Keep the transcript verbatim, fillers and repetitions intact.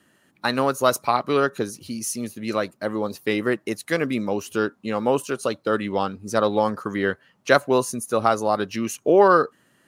I know it's less popular because he seems to be like everyone's favorite. It's going to be Mostert. You know, Mostert's like thirty-one. He's had a long career. Jeff Wilson still has a lot of juice. Or